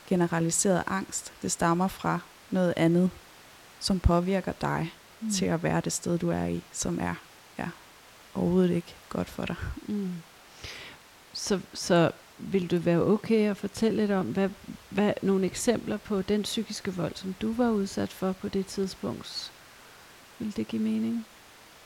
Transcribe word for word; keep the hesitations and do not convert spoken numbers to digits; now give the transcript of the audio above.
generaliseret angst. Det stammer fra noget andet, som påvirker dig mm. til at være det sted, du er i, som er ja, overhovedet ikke godt for dig. Mm. Så, så vil du være okay at fortælle lidt om, hvad, hvad nogle eksempler på den psykiske vold, som du var udsat for på det tidspunkt? Vil det give mening?